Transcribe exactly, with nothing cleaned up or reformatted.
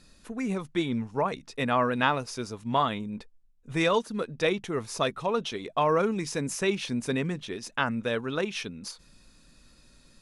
For we have been right in our analysis of mind. The ultimate data of psychology are only sensations and images and their relations.